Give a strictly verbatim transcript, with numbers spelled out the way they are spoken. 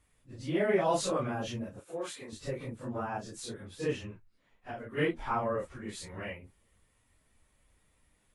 The Dieri also imagine that the foreskins taken from lads at circumcision have a great power of producing rain.